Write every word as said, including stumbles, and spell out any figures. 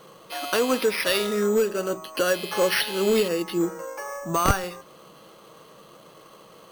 I will just say you will gonna die because we hate you. Bye.